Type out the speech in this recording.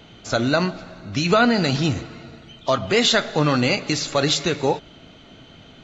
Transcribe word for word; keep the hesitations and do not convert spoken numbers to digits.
सल्लम दीवाने नहीं है और बेशक उन्होंने इस फरिश्ते को